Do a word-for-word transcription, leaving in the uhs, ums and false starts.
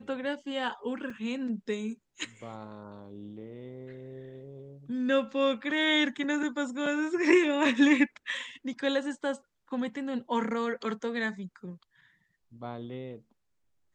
ortografía urgente. Vale. No puedo creer que no sepas cómo se escribe ballet. Nicolás, estás cometiendo un horror ortográfico. Ballet.